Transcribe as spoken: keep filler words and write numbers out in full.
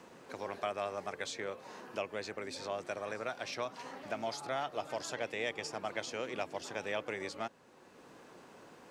que formen part de la demarcació del Col·legi de Periodistes de la Terra de l'Ebre, això demostra la força que té aquesta demarcació i la força que té el periodisme